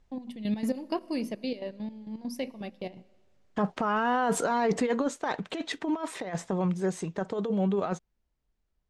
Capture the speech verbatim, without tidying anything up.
Monte, menino, mas eu nunca fui, sabia? Não, não sei como é que é. Capaz. Ai, tu ia gostar. Porque é tipo uma festa, vamos dizer assim. Tá todo mundo.